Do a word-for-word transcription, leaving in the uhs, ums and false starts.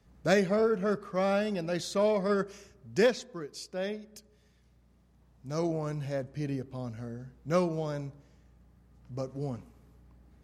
They heard her crying and they saw her desperate state. No one had pity upon her. No one but one.